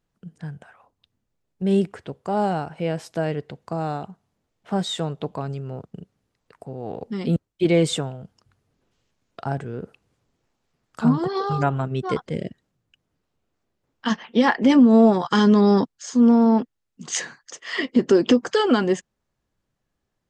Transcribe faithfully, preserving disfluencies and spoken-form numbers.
なんだろう、メイクとかヘアスタイルとかファッションとかにもこう、インはい。スピレーションある韓国ドラあマ見てて。あ、あ、いや、でも、あの、その、えっと、極端なんです